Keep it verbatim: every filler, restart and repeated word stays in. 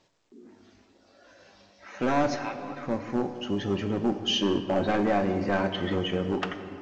弗拉查罗特夫足球俱乐部是保加利亚的一家足球俱乐部。